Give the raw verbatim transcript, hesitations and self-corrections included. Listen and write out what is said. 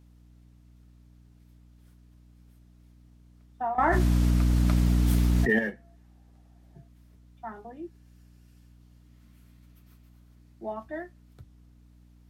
Ballard? Here. Trombley? Walker?